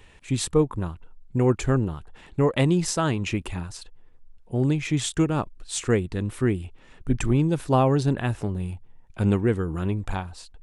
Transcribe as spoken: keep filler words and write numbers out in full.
She spoke not, nor turned not, nor any sign she cast. Only she stood up, straight and free, between the flowers and Athelney, and the river running past.